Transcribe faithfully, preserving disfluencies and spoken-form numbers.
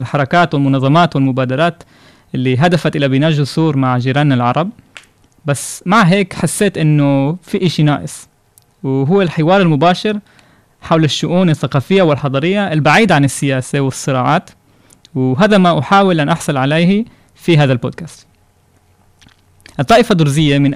الحركات والمنظمات والمبادرات اللي هدفت إلى بناء جسور مع جيراننا العرب، بس مع هيك حسيت إنه في إشي ناقص، وهو الحوار المباشر حول الشؤون الثقافية والحضارية البعيدة عن السياسة والصراعات، وهذا ما أحاول أن أحصل عليه في هذا البودكاست. الطائفة الدرزية من